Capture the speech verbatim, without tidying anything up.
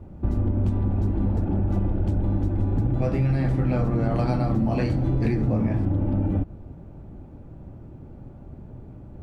பார்த்தீங்கன்னா என் ஃப்ரெண்டில் ஒரு அழகான ஒரு மலை தெரியுது பாருங்கள்.